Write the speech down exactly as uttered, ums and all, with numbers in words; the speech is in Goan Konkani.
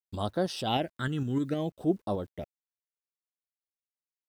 म्हाका शार आनी मुळगांव खूब आवडटा.